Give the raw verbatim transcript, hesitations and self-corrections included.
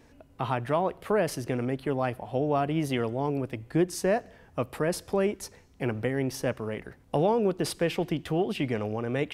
A hydraulic press is going to make your life a whole lot easier, along with a good set of press plates and a bearing separator. Along with the specialty tools, you're going to want to make